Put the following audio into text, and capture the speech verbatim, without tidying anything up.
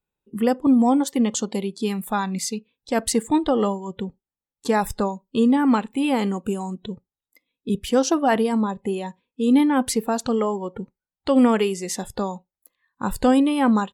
βλέπουν μόνο στην εξωτερική εμφάνιση και αψηφούν το λόγο του. Και αυτό είναι αμαρτία ενώπιόν του. Η πιο σοβαρή αμαρτία είναι να αψηφάς το λόγο του. Το γνωρίζεις αυτό. Αυτό είναι η αμαρτία